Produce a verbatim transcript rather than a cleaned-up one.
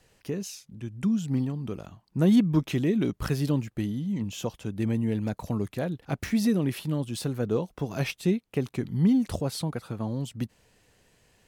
caisse de douze millions de dollars. Nayib Bukele, le président du pays, une sorte d'Emmanuel Macron local, a puisé dans les finances du Salvador pour acheter quelques mille trois cent quatre-vingt-onze bitcoins.